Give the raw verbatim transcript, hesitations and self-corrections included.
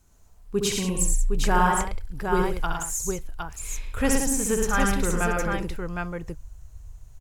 which means which God, God with us. With us. Christmas is a time, Christmas to, remember is a time the, to remember the